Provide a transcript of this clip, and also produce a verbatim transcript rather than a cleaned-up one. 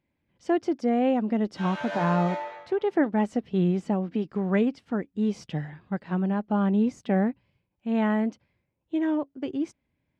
So today I'm going to talk about two different recipes that would be great for Easter. We're coming up on Easter, and you know, the Easter